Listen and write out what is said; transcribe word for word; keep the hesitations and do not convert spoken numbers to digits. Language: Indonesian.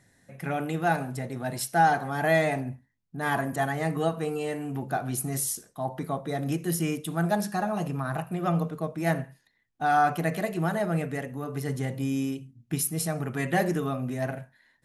Background nih Bang, jadi barista kemarin. Nah, rencananya gue pengen buka bisnis kopi-kopian gitu sih. Cuman kan sekarang lagi marak nih Bang kopi-kopian. Eh, kira-kira gimana ya Bang ya biar gue bisa jadi bisnis yang berbeda gitu Bang, biar